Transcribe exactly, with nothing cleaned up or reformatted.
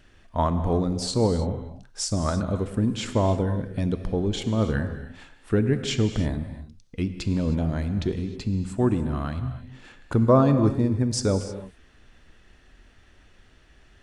On Poland's soil, son of a French father and a Polish mother, Frédéric Chopin, eighteen oh nine to eighteen forty-nine, combined within himself